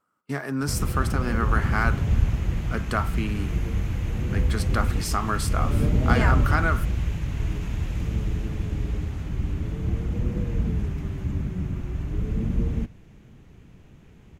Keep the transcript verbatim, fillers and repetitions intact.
Yeah, and this is the first time they've ever had a Duffy, like just Duffy Summer stuff. I, yeah. I'm kind of...